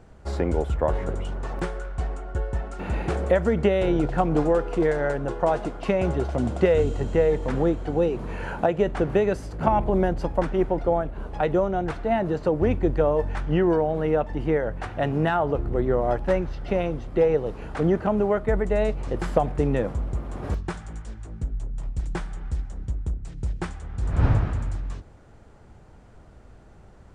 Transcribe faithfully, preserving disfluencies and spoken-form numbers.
single structures. Every day you come to work here and the project changes from day to day, from week to week. I get the biggest compliments from people going, I don't understand, just a week ago you were only up to here and now look where you are. Things change daily. When you come to work every day, it's something new.